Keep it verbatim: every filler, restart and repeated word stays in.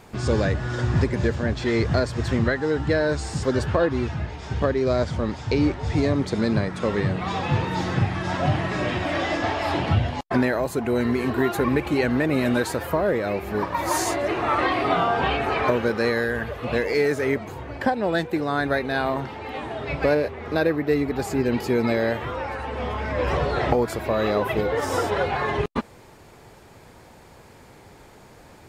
So like they could differentiate us between regular guests. For this party, the party lasts from eight p m to midnight, twelve a m And they're also doing meet and greets with Mickey and Minnie in their safari outfits. Over there, there is a kind of lengthy line right now, but not every day you get to see them too in their old safari outfits.